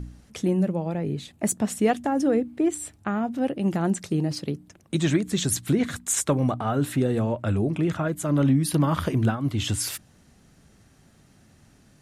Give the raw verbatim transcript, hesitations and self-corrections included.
kleiner geworden ist. Es passiert also etwas, aber in ganz kleinen Schritten. In der Schweiz ist es Pflicht, da muss man alle vier Jahre eine Lohngleichheitsanalyse machen. Im Land ist es